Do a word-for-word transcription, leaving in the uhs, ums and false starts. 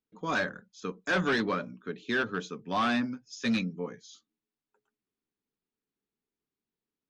choir, so everyone could hear her sublime singing voice.